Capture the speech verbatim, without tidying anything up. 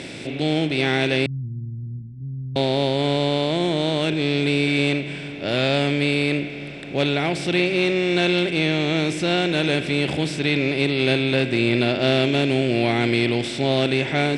المغضوب عليهم الضالين آمين. والعصر إن الإنسان لفي خسر إلا الذين آمنوا وعملوا الصالحات